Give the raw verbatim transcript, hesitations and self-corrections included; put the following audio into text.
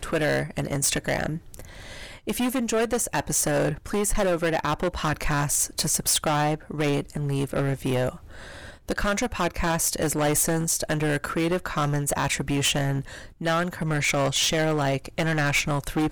Twitter, and Instagram. If you've enjoyed this episode, please head over to Apple Podcasts to subscribe, rate, and leave a review. The Contra Podcast is licensed under a Creative Commons Attribution, Non-Commercial, Share-alike, International three